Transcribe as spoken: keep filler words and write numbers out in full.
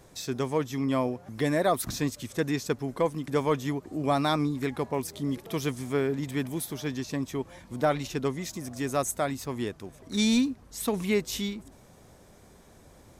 Dowodził nią generał Skrzyński, wtedy jeszcze pułkownik, dowodził ułanami wielkopolskimi, którzy w liczbie dwieście sześćdziesiąt wdarli się do Wisznic, gdzie zastali Sowietów. I Sowieci